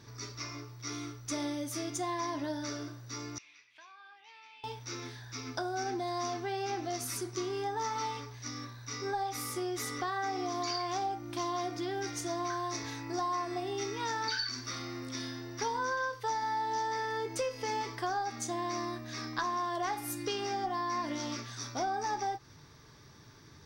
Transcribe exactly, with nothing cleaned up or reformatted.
Desert arrow, una river subile, lesi sbaglia è caduta la linea, prova difficoltà a respirare.